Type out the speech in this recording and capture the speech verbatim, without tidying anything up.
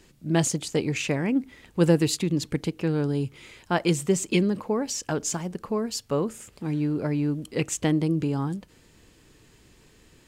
message that you're sharing with other students particularly. Uh, is this in the course, outside the course, both? Are you are you extending beyond?